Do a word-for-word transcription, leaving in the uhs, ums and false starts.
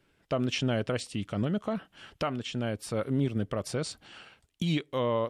там начинает расти экономика, там начинается мирный процесс. И э,